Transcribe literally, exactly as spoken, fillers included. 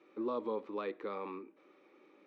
love of like um